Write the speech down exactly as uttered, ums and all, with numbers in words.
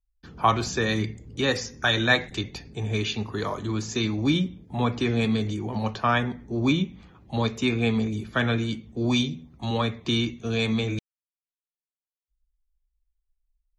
how to say, yes, I liked it in Haitian Creole. You will say, oui, moi te remeli. One more time, oui, moi te remeli. Finally, oui, moi te remeli.